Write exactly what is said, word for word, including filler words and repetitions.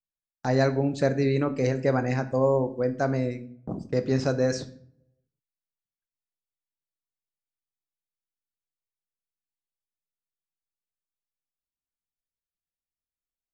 ¿Hay algún ser divino que es el que maneja todo? Cuéntame, ¿qué piensas de eso?